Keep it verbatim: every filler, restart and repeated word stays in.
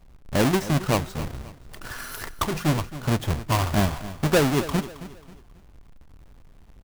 앨리슨 크라우스. 컨트리 음악. 그렇죠. 아. 네. 그러니까 이게 컨,